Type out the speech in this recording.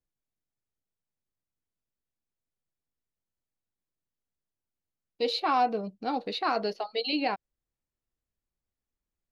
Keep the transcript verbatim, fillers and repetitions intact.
Fechado. Não, fechado, é só me ligar.